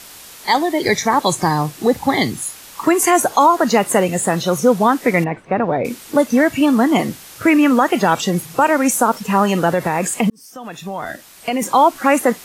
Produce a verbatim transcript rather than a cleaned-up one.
Elevate your travel style with Quince. Quince has all the jet-setting essentials you'll want for your next getaway, like European linen, premium luggage options, buttery soft Italian leather bags, and so much more. And is all priced at